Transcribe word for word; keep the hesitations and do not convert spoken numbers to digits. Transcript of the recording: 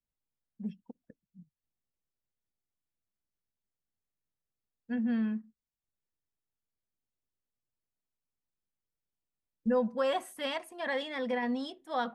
Disculpe. Ujú. No puede ser, señora Dina, el granito.